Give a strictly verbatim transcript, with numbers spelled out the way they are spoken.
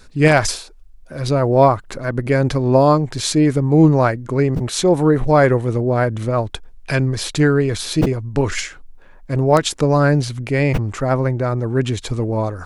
Yes, as I walked, I began to long to see the moonlight gleaming silvery white over the wide veldt and mysterious sea of bush, and watch the lines of game traveling down the ridges to the water.